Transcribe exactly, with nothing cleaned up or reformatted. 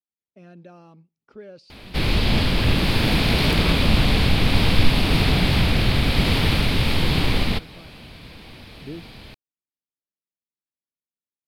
And um, Chris. Dude.